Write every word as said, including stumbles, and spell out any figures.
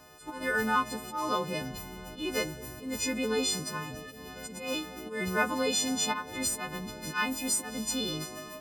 For we are not to follow him, even in the tribulation time. Today, we're in Revelation chapter seven, nine through seventeen.